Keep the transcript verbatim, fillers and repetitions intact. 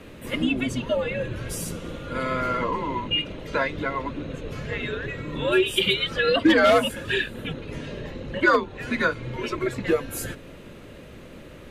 Hindi ba si ko yun? Ah, oo. May kain lang ako dun. Ayun. Uy, iso! Yeah. Ikaw, teka. Gusto ko si Jumps.